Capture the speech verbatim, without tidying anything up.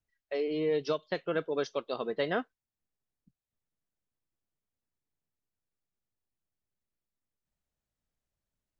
এই জব সেক্টরে প্রবেশ করতে হবে, তাই না?